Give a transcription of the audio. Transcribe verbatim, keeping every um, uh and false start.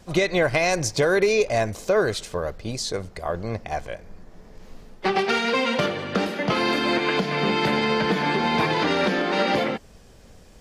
Getting your hands dirty and thirst for a piece of garden heaven.